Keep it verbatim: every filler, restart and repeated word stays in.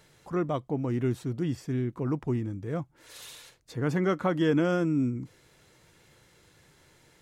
콜을 받고 뭐 이럴 수도 있을 걸로 보이는데요. 제가 생각하기에는